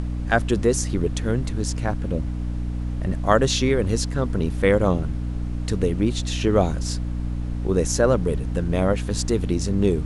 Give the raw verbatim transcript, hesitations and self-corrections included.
After this he returned to his capital, and Ardashir and his company fared on till they reached Shiraz, where they celebrated the marriage festivities anew.